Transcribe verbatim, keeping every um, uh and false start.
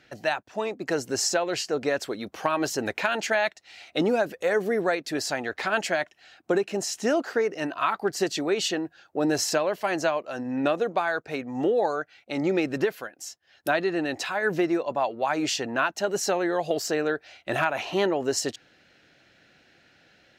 at that point because the seller still gets what you promised in the contract, and you have every right to assign your contract, but it can still create an awkward situation when the seller finds out another buyer paid more and you made the difference. Now, I did an entire video about why you should not tell the seller you're a wholesaler and how to handle this situation.